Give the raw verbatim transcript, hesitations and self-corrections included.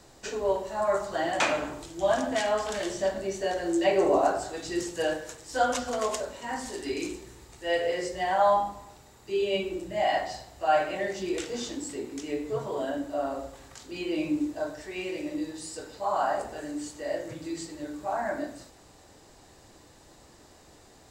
Power plant of one thousand seventy-seven megawatts, which is the sum total capacity that is now being met by energy efficiency, the equivalent of meeting, of creating a new supply, but instead reducing the requirements.